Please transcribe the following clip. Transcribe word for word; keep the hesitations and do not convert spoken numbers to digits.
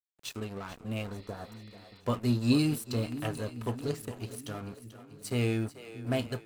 actually like nearly dead, but they used it as a publicity stunt to make the